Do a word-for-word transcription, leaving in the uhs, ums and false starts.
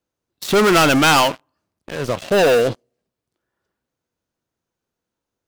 Sermon on the Mount as a whole